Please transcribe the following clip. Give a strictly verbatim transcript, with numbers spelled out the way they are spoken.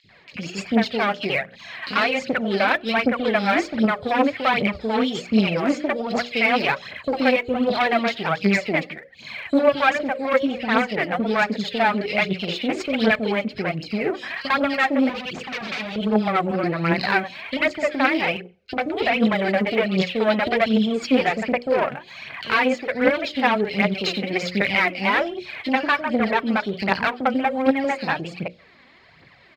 Please check here. Ayon sa ulat, may kakulangan sa mga qualified employees ngayon sa buong Australia kung kaya't kumuha ng mas laking center. Pumapasok na forty thousand ang mula sa Department of Education simula twenty twenty-two hanggang nasa mag-isang libong mga guro naman ang nagsasanay pagmula yung manunang determinasyon na panatilihin sila sa sektor. Ayon sa Early Childhood Education Minister Anne Alley, nakakagalak makita ang paglago ng nasabing sektor.